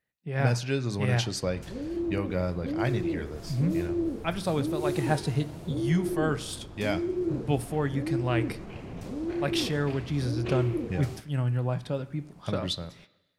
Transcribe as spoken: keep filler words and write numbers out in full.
Yeah. messages is when yeah. it's just like, yo, God, like, I need to hear this, mm-hmm. you know? I've just always felt like it has to hit you first. Yeah. Before you can, like, like share what Jesus has done, yeah. with, you know, in your life to other people. So. one hundred percent.